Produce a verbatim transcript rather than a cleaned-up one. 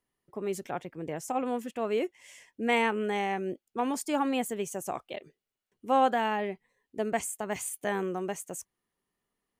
kommer ju såklart rekommendera Salomon, förstår vi ju. Men eh, man måste ju ha med sig vissa saker. Vad är den bästa västen, de bästa